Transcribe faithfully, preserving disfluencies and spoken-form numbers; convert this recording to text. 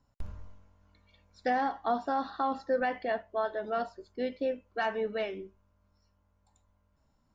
Starr also holds the record for the most consecutive Grammy wins.